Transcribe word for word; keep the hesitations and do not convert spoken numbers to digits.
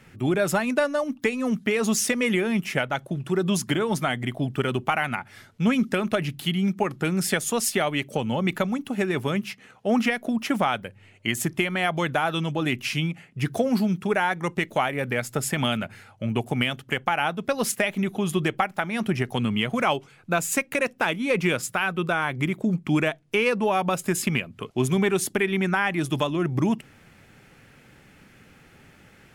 Duras ainda não têm um peso semelhante à da cultura dos grãos na agricultura do Paraná. No entanto, adquire importância social e econômica muito relevante onde é cultivada. Esse tema é abordado no boletim de conjuntura agropecuária desta semana, um documento preparado pelos técnicos do Departamento de Economia Rural da Secretaria de Estado da Agricultura e do Abastecimento. Os números preliminares do valor bruto